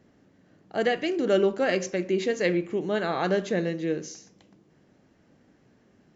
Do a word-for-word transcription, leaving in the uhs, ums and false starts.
adapting to the local expectations and recruitment are other challenges